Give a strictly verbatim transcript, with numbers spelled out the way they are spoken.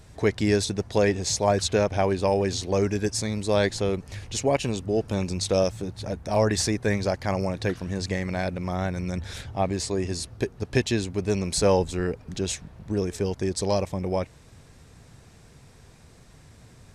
quick he is to the plate, his slide step, how he's always loaded, it seems like. So just watching his bullpens and stuff, it's, I already see things I kind of want to take from his game and add to mine. And then obviously his the pitches within themselves are just really filthy. It's a lot of fun to watch.